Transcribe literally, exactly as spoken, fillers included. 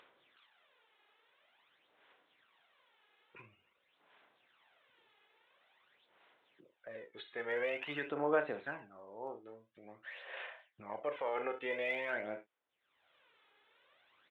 Eh, ¿usted me ve que yo tomo gaseosa? No, no, no. No, por favor, no tiene.